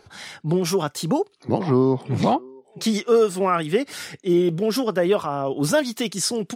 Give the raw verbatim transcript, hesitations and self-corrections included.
Bonjour à Thibaut. Bonjour. Bonjour. Qui, eux, vont arriver. Et bonjour d'ailleurs à, aux invités qui sont